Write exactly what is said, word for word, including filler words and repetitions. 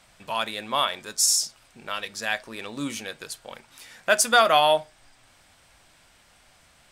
body and mind. That's not exactly an illusion at this point. That's about all.